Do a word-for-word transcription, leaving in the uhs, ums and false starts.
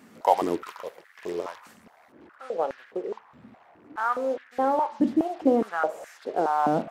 common outlook of life. Wonderful. Um, now, between Clay and Rust, uh,